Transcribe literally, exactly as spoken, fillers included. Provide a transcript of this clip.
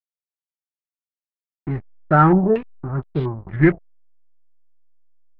is sounded like a drip